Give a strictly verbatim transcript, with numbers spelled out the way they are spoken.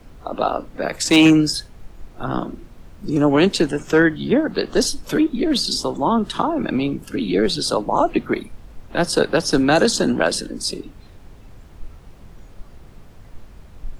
about vaccines. Um, you know, we're into the third year, but this three years is a long time. I mean, three years is a law degree. That's a that's a medicine residency.